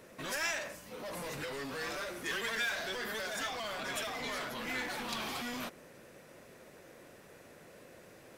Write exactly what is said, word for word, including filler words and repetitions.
Matt! Yeah, we bring that. Yeah, bring that. Bring that.